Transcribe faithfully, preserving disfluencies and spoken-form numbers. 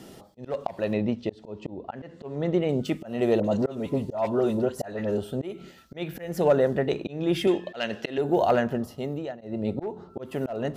ఇందులో అప్లై అనేది చేసుకోవచ్చు. అంటే తొమ్మిది నుంచి పన్నెండు వేల మధ్యలో మీకు జాబ్లో ఇందులో శాలరీ అనేది వస్తుంది. మీకు ఫ్రెండ్స్ వాళ్ళు ఏమిటంటే ఇంగ్లీషు అలానే తెలుగు అలానే ఫ్రెండ్స్ హిందీ అనేది మీకు వచ్చి ఉండాలని